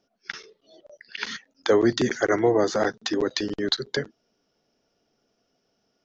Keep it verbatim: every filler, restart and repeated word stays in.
dawidi aramubaza ati watinyutse ute